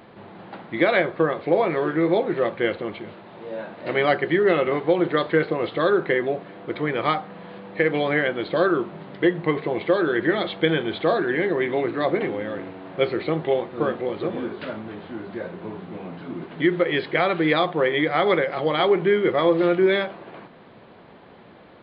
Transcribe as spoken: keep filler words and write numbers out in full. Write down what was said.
You got to have current flow in order to do a voltage drop test, don't you? Yeah. I mean, like if you're going to do a voltage drop test on a starter cable between the hot cable on there and the starter, big post on the starter, if you're not spinning the starter, you ain't going to read voltage drop anyway, are you? Unless there's some current flow somewhere. You're trying to make sure it's got the voltage going to it. You, it's got to be operating. I would, what I would do if I was going to do that,